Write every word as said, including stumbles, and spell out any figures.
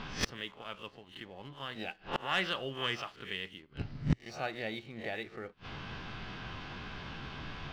to make whatever the fuck you want. Like, yeah. why does it always have to be a human? It's like, yeah, you can get it for a